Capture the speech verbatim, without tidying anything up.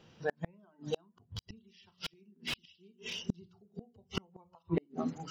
vous avez un lien pour télécharger le fichier. Il est trop gros pour que j'envoie par mail. Donc,